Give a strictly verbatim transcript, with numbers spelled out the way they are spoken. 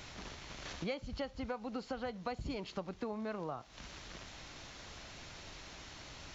Я сейчас тебя буду сажать в бассейн, чтобы ты умерла.